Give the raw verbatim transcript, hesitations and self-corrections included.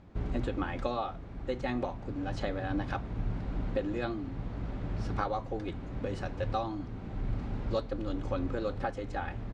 ในจดหมายก็ได้แจ้งบอกคุณรัชชัยไว้แล้วนะครับเป็นเรื่องสภาวะโควิดบริษัทจะต้องลดจำนวนคนเพื่อลดค่าใช้จ่าย